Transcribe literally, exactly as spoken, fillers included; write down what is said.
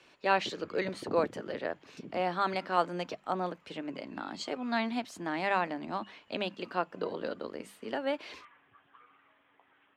yaşlılık, ölüm sigortaları, e, hamile kaldığındaki analık primi denilen şey, bunların hepsinden yararlanıyor. Emeklilik hakkı da oluyor dolayısıyla ve